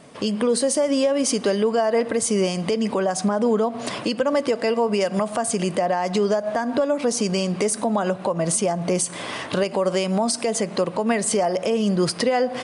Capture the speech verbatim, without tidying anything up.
Incluso ese día visitó el lugar el presidente Nicolás Maduro y prometió que el gobierno facilitará ayuda tanto a los residentes como a los comerciantes. Recordemos que el sector comercial e industrial